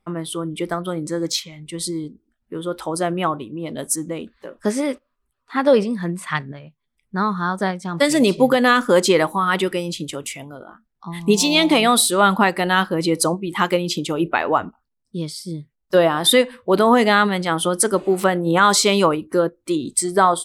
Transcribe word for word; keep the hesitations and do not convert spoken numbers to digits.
他们说你就当做你这个钱就是比如说投在庙里面了之类的。可是他都已经很惨了耶，然后还要再这样，但是你不跟他和解的话，他就跟你请求全额啊。哦、你今天可以用十万块跟他和解，总比他跟你请求一百万吧。也是，对啊，所以我都会跟他们讲说，这个部分你要先有一个底，知道